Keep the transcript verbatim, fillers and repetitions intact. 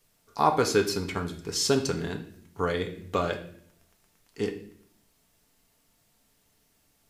opposites in terms of the sentiment, right? But it